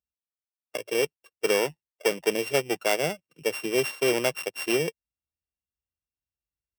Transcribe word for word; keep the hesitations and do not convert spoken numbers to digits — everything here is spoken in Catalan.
Aquest, però, quan coneix l'advocada, decideix fer una excepció